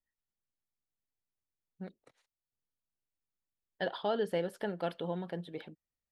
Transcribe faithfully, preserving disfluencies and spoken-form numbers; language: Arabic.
لا خالص، هي بس كانت جارته، هو ما كانش بيحبه.